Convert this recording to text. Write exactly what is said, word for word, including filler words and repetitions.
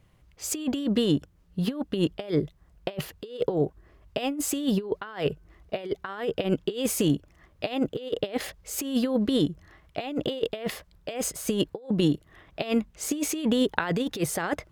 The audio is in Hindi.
C D B, U P L, F A O, N C you I, L I N A C, N A F C you B, N A F S C O B, N C C D आदि के साथ